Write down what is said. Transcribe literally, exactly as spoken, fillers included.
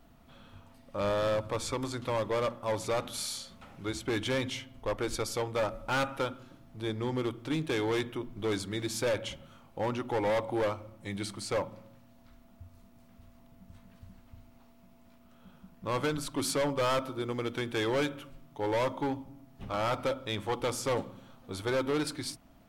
Uh, passamos então agora aos atos do expediente, com a apreciação da ata de número trinta e oito, dois mil e sete, onde coloco-a em discussão. Não havendo discussão da ata de número trinta e oito, coloco a ata em votação. Os vereadores que